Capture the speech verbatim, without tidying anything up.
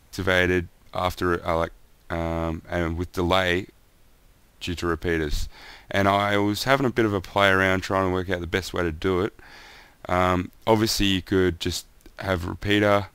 activated after uh, like um, and with delay due to repeaters. And I was having a bit of a play around trying to work out the best way to do it. Um, obviously you could just have a repeater